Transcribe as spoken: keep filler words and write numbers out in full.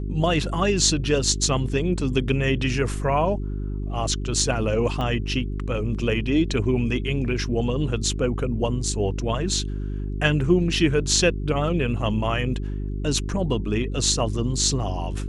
"Might I suggest something to the gnädige Frau?" asked a sallow, high-cheekboned lady to whom the Englishwoman had spoken once or twice, and whom she had set down in her mind as probably a southern Slav.